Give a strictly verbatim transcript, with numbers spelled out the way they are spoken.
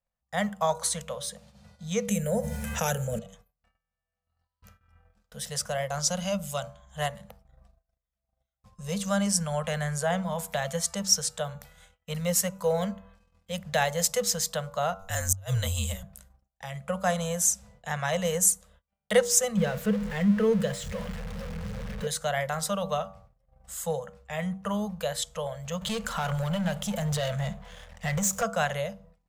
And oxytocin, ये तीनों hormone है, तो इसलिए इसका राइट आंसर है one, rennin. Which one is not an enzyme of digestive system, इनमें से कौन एक डाइजेस्टिव सिस्टम का एंजाइम नहीं है? एंट्रोकाइनेज, एमाइलेज, ट्रिप्सिन या फिर एंट्रोगेस्ट्रोन, तो इसका राइट आंसर होगा फोर, एंट्रोगेस्ट्रोन, जो कि एक हार्मोन है, न कि एंजाइम है, एंड इसका कार्य